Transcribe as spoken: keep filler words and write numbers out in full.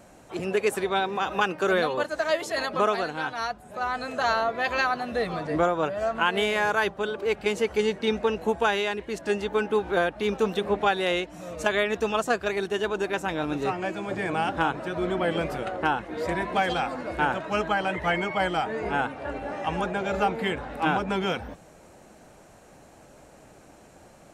हिंद केसरी मानकर नंबरचा तर काही विषय नाही, बरोबर. हा, आजचा आनंद हा वेगळा आनंद आहे म्हणजे बरोबर. आणि रायफल एक्क्याऐंशी एक्क्याऐंशी टीम पण खूप आहे आणि पिस्टनची पण टीम तुमची खूप आली आहे. सगळ्यांनी तुम्हाला सहकार्य केलं, त्याच्याबद्दल काय सांगाल? म्हणजे सांगायचं म्हणजे ना, आमच्या दोन्ही बैलांचं हा शर्यत पाहिला, पळ पाहिला आणि फायनल पाहिला. हा, अहमदनगर जामखेड, अहमदनगर